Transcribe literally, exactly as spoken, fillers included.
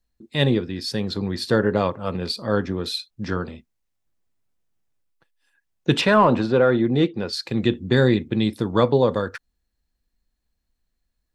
any of these things when we started out on this arduous journey. The challenge is that our uniqueness can get buried beneath the rubble of our